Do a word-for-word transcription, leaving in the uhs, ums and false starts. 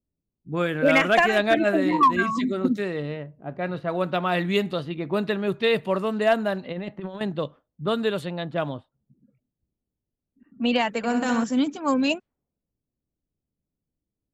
Bueno, la Buenas verdad que tardes, dan ganas de, de irse con ustedes, ¿eh? Acá no se aguanta más el viento, así que cuéntenme ustedes por dónde andan en este momento, dónde los enganchamos. Mira, te contamos, en este momento